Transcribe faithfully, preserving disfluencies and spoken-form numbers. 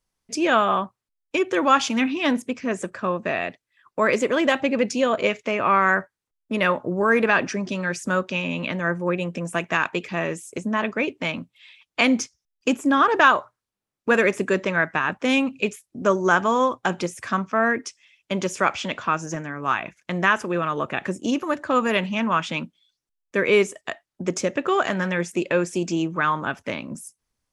deal if they're washing their hands because of COVID? Or is it really that big of a deal if they are, you know, worried about drinking or smoking and they're avoiding things like that? Because isn't that a great thing? And it's not about whether it's a good thing or a bad thing. It's the level of discomfort and disruption it causes in their life. And that's what we want to look at. Because even with COVID and hand washing, there is the typical, and then there's the O C D realm of things.